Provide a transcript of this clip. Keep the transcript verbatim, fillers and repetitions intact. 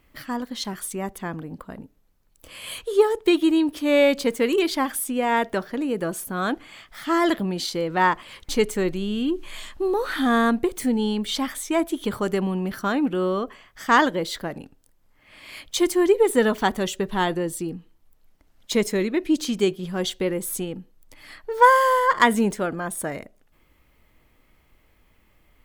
خلق شخصیت تمرین کنیم. یاد بگیریم که چطوری یه شخصیت داخل یه داستان خلق میشه و چطوری ما هم بتونیم شخصیتی که خودمون میخوایم رو خلقش کنیم. چطوری به ظرافتاش بپردازیم، چطوری به پیچیدگی‌هاش برسیم و از اینطور مسائل.